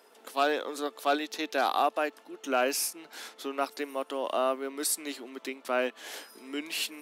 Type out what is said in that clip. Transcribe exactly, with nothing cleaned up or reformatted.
Quali unsere Qualität der Arbeit gut leisten, so nach dem Motto, äh, wir müssen nicht unbedingt, weil in München